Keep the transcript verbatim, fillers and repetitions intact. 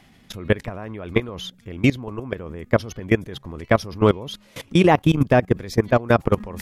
resolver cada año al menos el mismo número de casos pendientes como de casos nuevos, y la quinta, que presenta una proporción